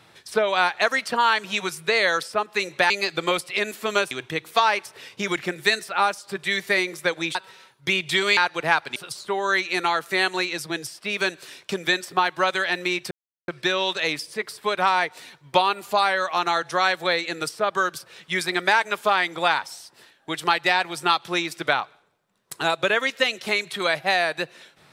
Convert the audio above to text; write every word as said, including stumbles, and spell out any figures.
So uh, every time he was there, something bad, the most infamous, he would pick fights. He would convince us to do things that we should be doing. That would happen. A story in our family is when Stephen convinced my brother and me to to build a six-foot-high bonfire on our driveway in the suburbs using a magnifying glass, which my dad was not pleased about. Uh, but everything came to a head